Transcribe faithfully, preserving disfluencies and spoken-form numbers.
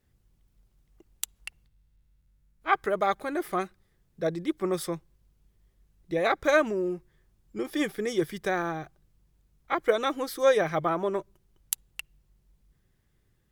Aprɛ baako ne fa da didipono so. Deɛ yɛapae mu no mfimfini yɛ fitaa. Aprɛ no ahosuo yɛ ahabammono.